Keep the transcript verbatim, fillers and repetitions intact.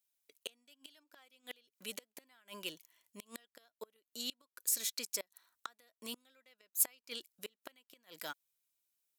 എന്തെങ്കിലും കാര്യങ്ങളിൽ വിദഗ്ധനാണെങ്കിൽ നിങ്ങൾക്ക് ഒരു ഇ ബുക്ക് സൃഷ്ടിച്ച് അത് നിങ്ങളുടെ വെബ്സൈറ്റിൽ വിൽപ്പനയ്ക്ക് നൽകാം.